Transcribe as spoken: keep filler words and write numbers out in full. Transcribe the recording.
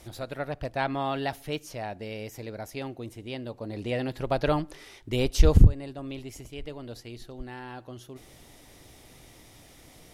Nosotros respetamos la fecha de celebración coincidiendo con el Día de nuestro patrón. De hecho, fue en el dos mil diecisiete cuando se hizo una consulta